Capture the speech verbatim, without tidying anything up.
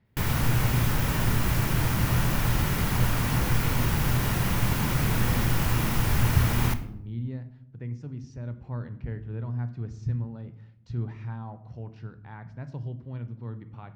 Media, but they can still be set apart in character. They don't have to assimilate to how culture acts. That's the whole point of the Glory Be podcast.